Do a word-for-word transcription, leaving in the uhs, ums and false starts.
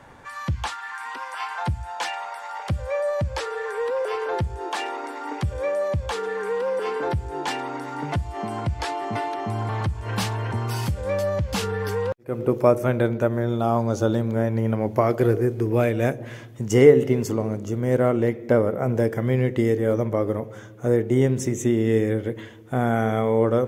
Welcome to Pathfinder Tamil. நான் அவங்க சலீம்ங்க. இன்றைக்கி நம்ம பார்க்குறது துபாயில் ஜேஎல்டின்னு சொல்லுவாங்க, ஜுமேரா லேக் டவர், அந்த கம்யூனிட்டி ஏரியாவை தான் பார்க்குறோம். அது டிஎம்சிசி ஓட